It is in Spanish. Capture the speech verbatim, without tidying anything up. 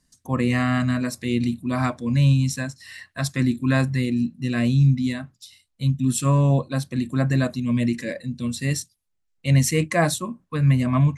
coreanas, las películas japonesas, las películas del- de la India, e incluso las películas de Latinoamérica. Entonces, en ese caso, pues me llama mucho